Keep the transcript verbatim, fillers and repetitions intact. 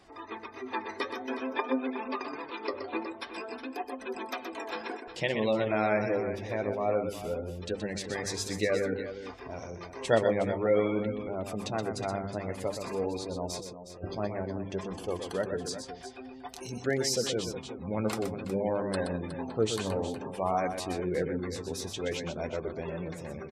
Kenny Malone and I have had a lot of uh, different experiences together, uh, traveling on the road uh, from time to time, playing at festivals and also playing on different folks' records. He brings such a wonderful, warm, and personal vibe to every musical situation that I've ever been in with him.